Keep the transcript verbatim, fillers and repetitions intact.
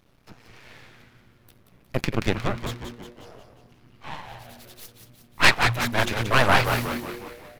And people get hurt. I wipe my magic in my life.